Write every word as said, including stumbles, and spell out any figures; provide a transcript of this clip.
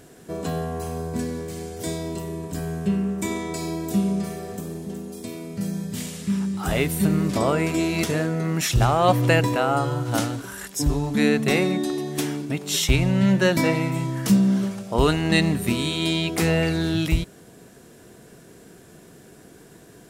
Eifenbeudem Schlaf der Dach, zugedeckt mit Schindelech und in Wiegel